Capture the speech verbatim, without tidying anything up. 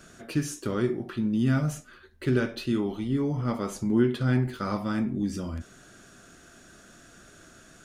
Verkistoj opinias, ke la teorio havas multajn gravajn uzojn.